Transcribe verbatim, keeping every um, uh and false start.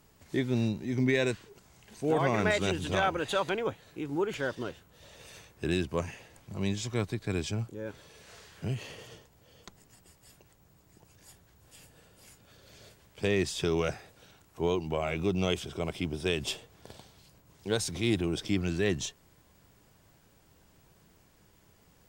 You can you can be at it four no, times. I can imagine it's a job in itself anyway, even with a sharp knife. It is, boy. I mean, just look how thick that is, you know? Yeah. Right. Pays to uh, go out and buy a good knife that's going to keep its edge. That's the key to it, is keeping its edge.